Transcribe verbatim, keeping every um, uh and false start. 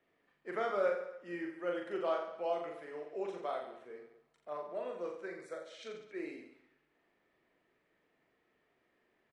If ever you've read a good biography or autobiography, uh, one of the things that should be